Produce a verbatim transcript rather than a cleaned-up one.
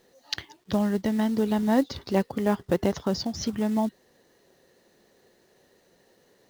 Dans le domaine de la mode, la couleur peut être sensiblement